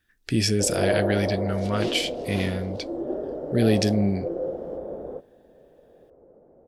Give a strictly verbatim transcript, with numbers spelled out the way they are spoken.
pieces, I, I really didn't know much and really didn't